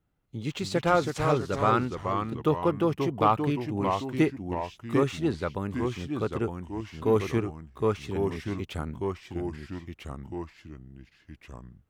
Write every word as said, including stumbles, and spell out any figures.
یہِ چھِ سٮ۪ٹھاہ سَہَل زبان تہٕ دۄہ کھۄتہٕ دۄہ چھِ باقٕے ٹوٗرِسٹ تہِ کٲشِرِ زبٲنۍ ہیٚچھنہٕ خٲطرٕ کٲشُر کٲشرٮ۪ن نِش ہیٚچھان۔